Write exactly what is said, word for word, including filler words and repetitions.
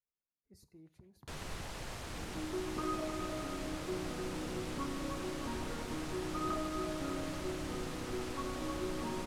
His teachings